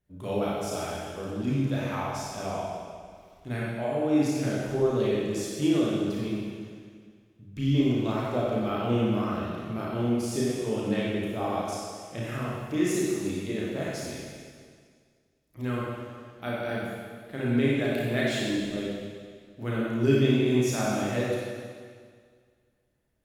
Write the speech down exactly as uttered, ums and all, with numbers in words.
go outside or leave the house at all. And I've always kind of correlated this feeling between being locked up in my own mind, my own cynical and negative thoughts, and how physically it affects me. You know, I've, I've kind of made that connection, like when I'm living inside my head